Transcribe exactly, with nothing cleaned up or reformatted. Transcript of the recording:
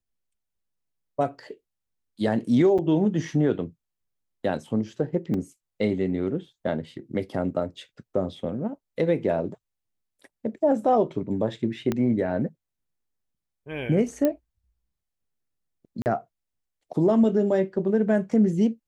Bak, yani iyi olduğumu düşünüyordum. Yani sonuçta hepimiz eğleniyoruz. Yani şimdi mekandan çıktıktan sonra eve geldim. E, biraz daha oturdum. Başka bir şey değil yani. Ee, Neyse, ya kullanmadığım ayakkabıları ben temizleyip